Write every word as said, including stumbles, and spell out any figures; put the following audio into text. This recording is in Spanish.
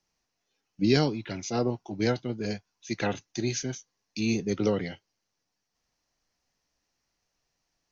viejo y cansado, cubierto de cicatrices y de gloria.